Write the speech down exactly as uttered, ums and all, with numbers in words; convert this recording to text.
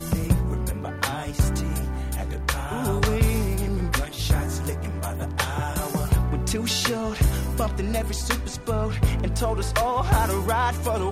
Remember iced tea at the power. Gunshots licking by the hour. We're too short, bumped in every super boat, and told us all how to ride for the